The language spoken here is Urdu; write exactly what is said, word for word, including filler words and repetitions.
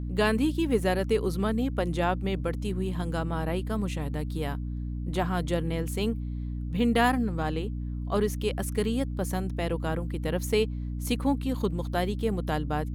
گاندھی کی وزارت عظمیٰ نے پنجاب میں بڑھتی ہوئی ہنگامہ آرائی کا مشاہدہ کیا، جہاں جرنیل سنگھ بھنڈرانوالے اور اس کے عسکریت پسند پیروکاروں کی طرف سے سکھوں کی خود مختاری کے مطالبات